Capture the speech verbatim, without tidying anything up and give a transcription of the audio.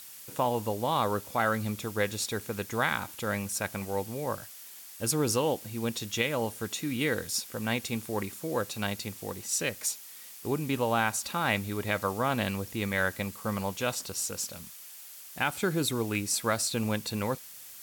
to follow the law requiring him to register for the draft during the Second World War. As a result, he went to jail for two years, from nineteen forty-four to nineteen forty-six. It wouldn't be the last time he would have a run-in with the American criminal justice system. After his release, Rustin went to North